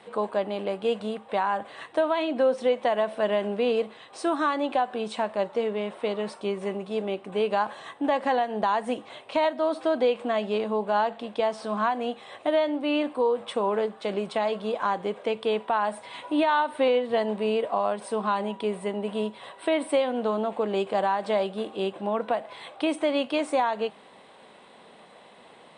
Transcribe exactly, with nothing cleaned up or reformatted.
को करने लगेगी प्यार। तो वहीं दूसरी तरफ रणवीर सुहानी का पीछा करते हुए फिर उसकी जिंदगी में देगा दखल अंदाजी। खैर दोस्तों, देखना ये होगा कि क्या सुहानी रणवीर को छोड़ चली जाएगी आदित्य के पास, या फिर रणवीर और सुहानी की जिंदगी फिर से उन दोनों को लेकर आ जाएगी एक मोड़ पर। किस तरीके से आगे